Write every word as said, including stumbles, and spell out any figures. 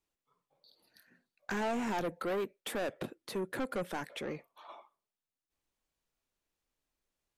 I had a great trip to a cocoa factory.